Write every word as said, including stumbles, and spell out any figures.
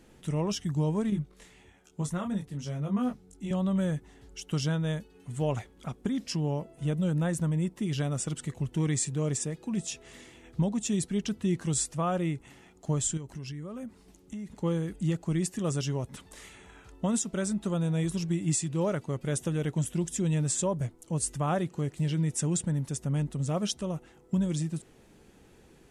Futurološki govori o znamenitim ženama i onome što žene vole. A priču o jednoj od najznamenitijih žena srpske kulture, Isidori Sekulić, moguće je ispričati kroz stvari koje su je okruživale i koje je koristila za života. One su prezentovane na izložbi Isidora, koja predstavlja rekonstrukciju njene sobe od stvari koje je književnica usmenim testamentom zaveštala Univerzitetu